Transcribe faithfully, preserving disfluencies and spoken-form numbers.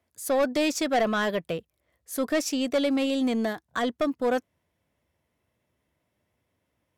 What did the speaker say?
സോദ്ദേശ്യപരമാകട്ടെ, സുഖശീതളിമയിൽനിന്ന് അല്പം പുറ